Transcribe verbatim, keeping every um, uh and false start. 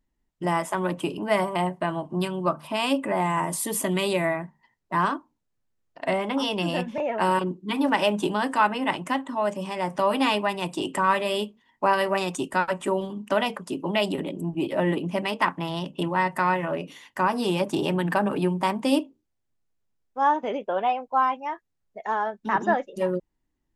là xong rồi chuyển về và một nhân vật khác là Susan Mayer đó. Ê, nói Ờ, nghe nè, Susan Mayer. ờ, nếu như mà em chỉ mới coi mấy cái đoạn kết thôi thì hay là tối nay qua nhà chị coi đi, qua qua nhà chị coi chung, tối nay chị cũng đang dự định duyệt- ờ, luyện thêm mấy tập nè thì qua coi rồi có gì á chị em mình có nội dung tám tiếp. Vâng, thế thì tối nay em qua nhá. Ờ, Ừ, tám ừ, giờ chị nhỉ? được.